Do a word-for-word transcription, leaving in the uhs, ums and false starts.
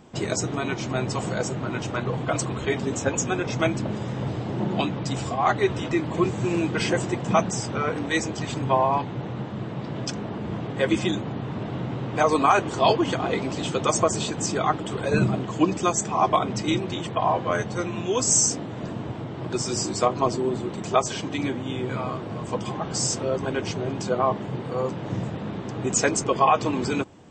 I T-Asset-Management, Software-Asset-Management, auch ganz konkret Lizenzmanagement. Und die Frage, die den Kunden beschäftigt hat, äh, im Wesentlichen war, ja, wie viel Personal brauche ich eigentlich für das, was ich jetzt hier aktuell an Grundlast habe, an Themen, die ich bearbeiten muss. Und das ist, ich sag mal so, so die klassischen Dinge wie äh, Vertragsmanagement, ja, äh, Lizenzberatung im Sinne